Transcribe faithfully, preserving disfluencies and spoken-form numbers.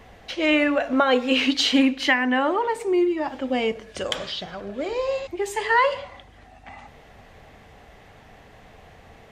to my YouTube channel. Let's move you out of the way of the door, shall we? You gonna say hi?